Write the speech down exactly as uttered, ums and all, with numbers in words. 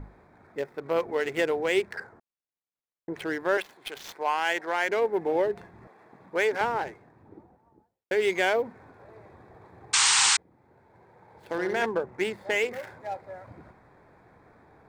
If the boat were to hit a wake, into reverse, just slide right overboard, wave high. There you go. So remember, be safe.